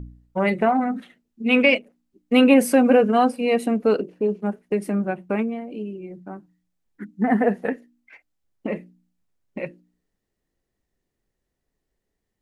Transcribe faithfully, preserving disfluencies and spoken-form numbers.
Ou então ninguém, ninguém se lembra de nós e acham que, que nós pertencemos à Espanha e então.